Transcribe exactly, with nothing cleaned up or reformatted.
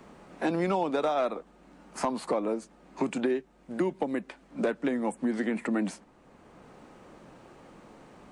And we know there are some scholars who today do permit that playing of music instruments